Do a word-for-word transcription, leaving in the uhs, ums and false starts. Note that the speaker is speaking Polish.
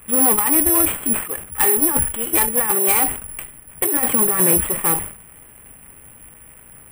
Zoomowanie było ścisłe, ale wnioski, jak dla mnie, zbyt naciągane i przesadne.